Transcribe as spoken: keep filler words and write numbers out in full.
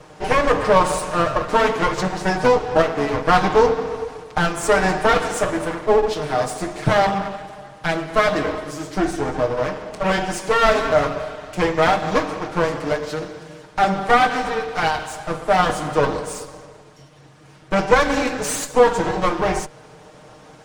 came across uh, a toy collection which they thought might be valuable, and so they invited somebody from an auction house to come and value it. This is a true story, by the way. And this guy uh, came round, looked at the coin collection, and valued it at a thousand dollars. But then he spotted all the waste